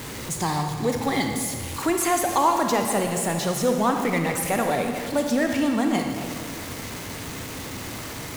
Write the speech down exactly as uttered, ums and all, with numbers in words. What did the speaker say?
style with Quince. Quince has all the jet-setting essentials you'll want for your next getaway, like European linen.